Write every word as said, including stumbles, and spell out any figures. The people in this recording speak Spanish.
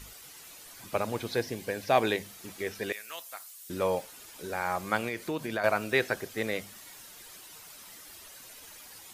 para muchos es impensable y que se le nota lo, la magnitud y la grandeza que tiene